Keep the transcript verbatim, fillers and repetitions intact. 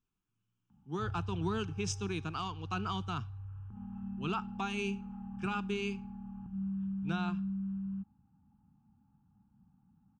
Word, atong world history, tanaw, mo tanaw ta. Wala pa'y grabe na